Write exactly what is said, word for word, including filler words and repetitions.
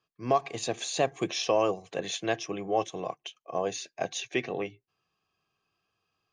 Muck is a sap-rich soil that is naturally waterlogged or is artificially.